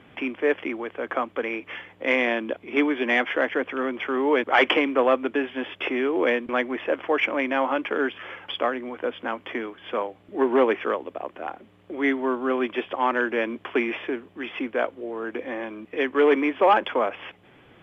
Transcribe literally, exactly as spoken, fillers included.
nineteen fifty with a company, and he was an abstractor through and through, and I came to love the business too, and like we said, fortunately now Hunter's starting with us now too, so we're really thrilled about that. We were really just honored and pleased to receive that award, and it really means a lot to us.